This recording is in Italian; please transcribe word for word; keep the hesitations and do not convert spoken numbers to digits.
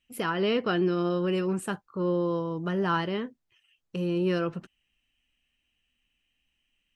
iniziale, quando volevo un sacco ballare, e io ero proprio